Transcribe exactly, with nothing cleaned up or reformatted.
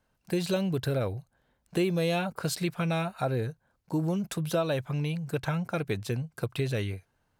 दैज्लां बोथोराव, दैमाया खोसलिफाना आरो गुबुन थुबजा लाइफांनि गोथां कारपेटजों खोबथे जायो।